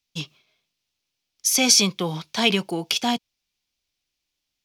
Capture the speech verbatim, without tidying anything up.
精神と体力を鍛え